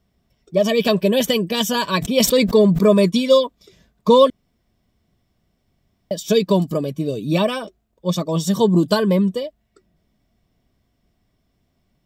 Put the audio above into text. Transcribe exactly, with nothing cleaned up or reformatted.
Ya sabéis que aunque no esté en casa, aquí estoy comprometido con... Soy comprometido. Y ahora os aconsejo brutalmente